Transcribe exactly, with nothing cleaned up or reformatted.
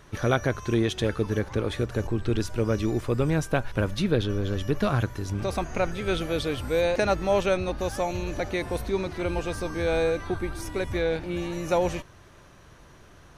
Michalaka, który jeszcze jako dyrektor Ośrodka Kultury sprowadził U F O do miasta. Prawdziwe żywe rzeźby to artyzm. To są prawdziwe żywe rzeźby. Te nad morzem, no to są takie kostiumy, które może sobie kupić w sklepie i założyć.